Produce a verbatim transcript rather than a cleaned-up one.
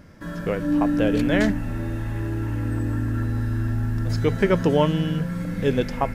Let's go ahead and pop that in there. Let's go pick up the one in the top